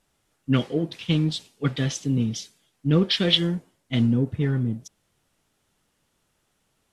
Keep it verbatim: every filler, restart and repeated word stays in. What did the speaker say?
No old kings or destinies, no treasure and no pyramids.